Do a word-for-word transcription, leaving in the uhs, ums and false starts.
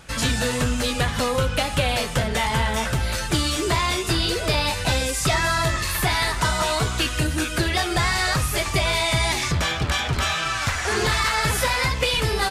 自分に魔法をかけたらイマジネーションさあ大きく膨らませて